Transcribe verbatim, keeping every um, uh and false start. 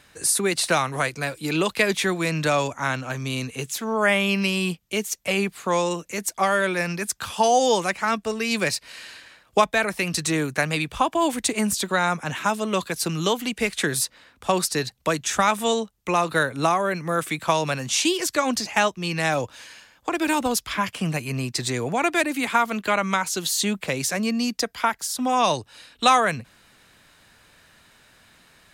switched on. Right, now you look out your window and I mean, it's rainy, it's April, it's Ireland, it's cold, I can't believe it. What better thing to do than maybe pop over to Instagram and have a look at some lovely pictures posted by travel blogger Lauren Murphy Coleman, and she is going to help me now. What about all those packing that you need to do? What about if you haven't got a massive suitcase and you need to pack small? Lauren.